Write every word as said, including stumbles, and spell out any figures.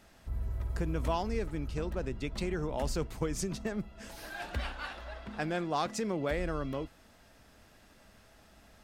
Could Navalny have been killed by the dictator who also poisoned him and then locked him away in a remote